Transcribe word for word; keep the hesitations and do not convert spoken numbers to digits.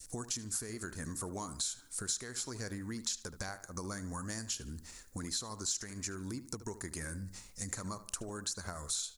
Fortune favored him for once, for scarcely had he reached the back of the Langmore mansion when he saw the stranger leap the brook again and come up towards the house.